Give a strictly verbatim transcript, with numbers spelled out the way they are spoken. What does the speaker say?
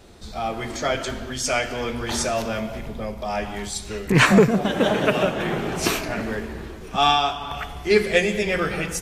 Uh, we've tried to recycle and resell them. People don't buy used food. It's kind of weird. Uh, if anything ever hits